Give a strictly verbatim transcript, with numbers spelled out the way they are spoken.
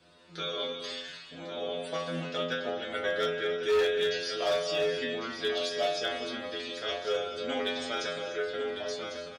foarte multe alte probleme legate de legislație, primul legislația a fost modificată, nouă legislație a fost referată